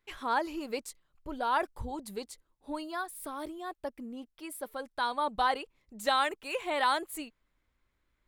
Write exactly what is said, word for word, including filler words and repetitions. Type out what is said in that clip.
ਹਾਲ ਹੀ ਵਿੱਚ ਪੁਲਾੜ ਖੋਜ ਵਿੱਚ ਹੋਈਆਂ ਸਾਰੀਆਂ ਤਕਨੀਕੀ ਸਫ਼ਲਤਾਵਾਂ ਬਾਰੇ ਜਾਣ ਕੇ ਹੈਰਾਨ ਸੀ।